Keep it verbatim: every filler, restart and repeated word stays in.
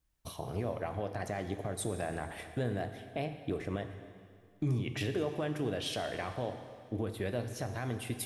朋友，然后大家一块儿坐在那儿，问问，哎，有什么你值得关注的事儿？然后我觉得向他们去